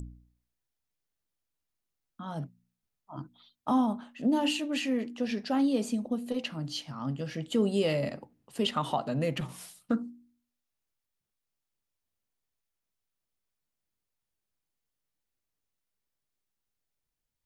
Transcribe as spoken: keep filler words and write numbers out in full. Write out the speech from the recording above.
啊，啊，哦，那是不是就是专业性会非常强，就是就业非常好的那种？